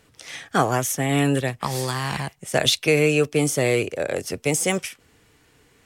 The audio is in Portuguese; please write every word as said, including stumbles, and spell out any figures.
Olá, Sandra. Olá. Sabes que eu pensei, eu penso sempre,